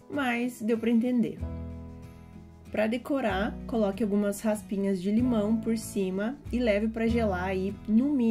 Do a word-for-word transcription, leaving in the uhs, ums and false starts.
mas deu para entender. Para decorar, coloque algumas raspinhas de limão por cima e leve para gelar aí no mínimo